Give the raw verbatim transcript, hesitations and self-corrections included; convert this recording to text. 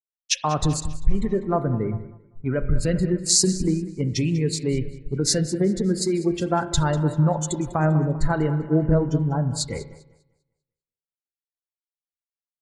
Each artist painted it lovingly. He represented it simply, ingeniously, with a sense of intimacy which at that time was not to be found in Italian or Belgian landscape.